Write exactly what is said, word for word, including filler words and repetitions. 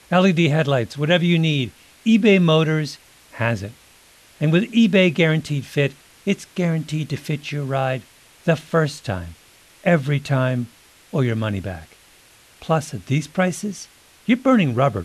L E D headlights, whatever you need, eBay Motors has it. And with eBay Guaranteed Fit, it's guaranteed to fit your ride the first time, every time, or your money back. Plus, at these prices, you're burning rubber,